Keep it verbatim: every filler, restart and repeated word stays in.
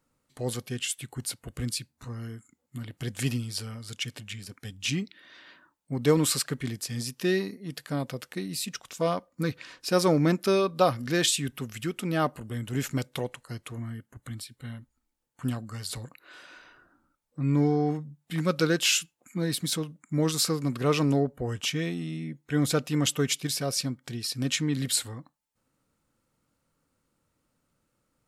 ползват тези честоти, които са по принцип нали, предвидени за, за четири джи и за пет джи. Отделно са скъпи лицензите и така нататък. И всичко това... Не, сега за момента, да, гледаш си YouTube видеото, няма проблем. Дори в метрото, където нали, по принцип е, понякога е зор. Но има далеч... Нали, смисъл, може да се надгражда много повече и примерно сега ти имаш сто и четирийсет, аз имам трийсет. Не, че ми липсва.